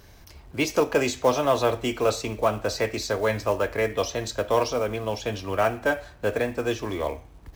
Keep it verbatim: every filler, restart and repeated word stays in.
Vist el que disposen els articles cinquanta-set i següents del Decret dos-cents catorze de mil nou-cents noranta de trenta de juliol.